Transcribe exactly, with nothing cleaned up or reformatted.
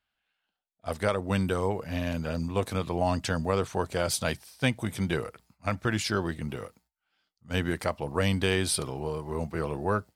I've got a window, and I'm looking at the long-term weather forecast, and I think we can do it. I'm pretty sure we can do it. Maybe a couple of rain days that we won't be able to work,